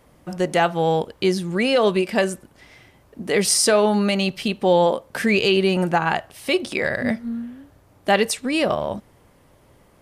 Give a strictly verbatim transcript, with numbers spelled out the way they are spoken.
the devil is real because there's so many people creating that figure mm-hmm. that it's real.